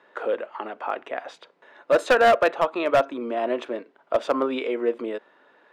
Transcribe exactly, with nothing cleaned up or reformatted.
could on a podcast. Let's start out by talking about the management of some of the arrhythmias.